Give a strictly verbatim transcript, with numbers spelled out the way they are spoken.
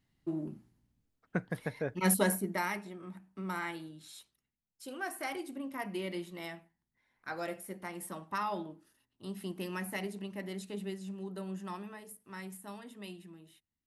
na sua cidade, mas tinha uma série de brincadeiras, né? Agora que você está em São Paulo, enfim, tem uma série de brincadeiras que às vezes mudam os nomes, mas, mas são as mesmas.